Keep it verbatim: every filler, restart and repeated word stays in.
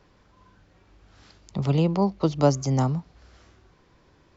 волейбол кузбасс динамо